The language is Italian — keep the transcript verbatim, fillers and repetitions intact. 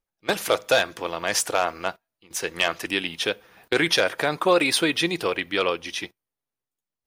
Nel frattempo la maestra Anna, insegnante di Alice, ricerca ancora i suoi genitori biologici.